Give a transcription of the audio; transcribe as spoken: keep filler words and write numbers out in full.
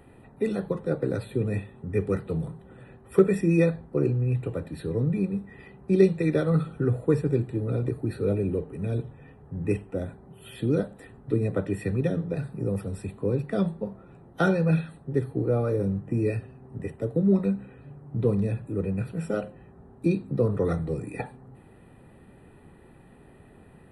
en la Corte de Apelaciones de Puerto Montt. Fue presidida por el ministro Patricio Rondini y la integraron los jueces del Tribunal de Juicio Oral en lo Penal de esta ciudad, doña Patricia Miranda y don Francisco del Campo, además del juzgado de garantía de esta comuna, doña Lorena Cesar y don Rolando Díaz.